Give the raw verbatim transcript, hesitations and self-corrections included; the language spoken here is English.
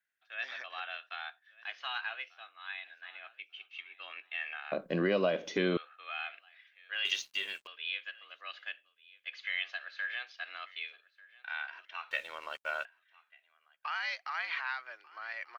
So that's like a lot of, uh, I saw at least online, and I know a few, few people in in, uh, in real life too, who um, really just didn't believe that the liberals could experience that resurgence. I don't know if you uh, have talked to anyone like that. I I haven't. My